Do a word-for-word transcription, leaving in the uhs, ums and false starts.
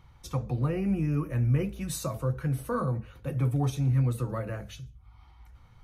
to blame you and make you suffer confirm that divorcing him was the right action.